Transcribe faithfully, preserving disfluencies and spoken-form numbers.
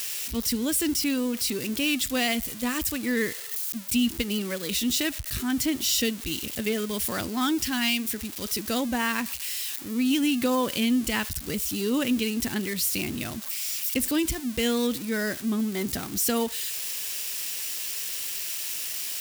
people to listen to, to engage with. That's what your deepening relationship content should be. Available for a long time, for people to go back, really go in depth with you and getting to understand you. It's going to build your momentum. So